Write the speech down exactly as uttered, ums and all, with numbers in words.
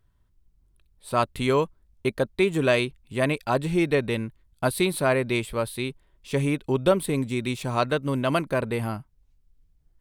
ਸਾਥੀਓ, ਇਕੱਤੀ ਜੁਲਾਈ ਯਾਨੀ ਅੱਜ ਹੀ ਦੇ ਦਿਨ ਅਸੀਂ ਸਾਰੇ ਦੇਸ਼ਵਾਸੀ ਸ਼ਹੀਦ ਊਧਮ ਸਿੰਘ ਜੀ ਦੀ ਸ਼ਹਾਦਤ ਨੂੰ ਨਮਨ ਕਰਦੇ ਹਾਂ।